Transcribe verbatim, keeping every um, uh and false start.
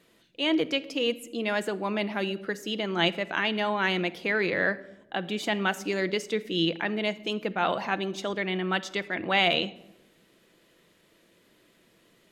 And it dictates, you know, as a woman, how you proceed in life. If I know I am a carrier of Duchenne muscular dystrophy, I'm going to think about having children in a much different way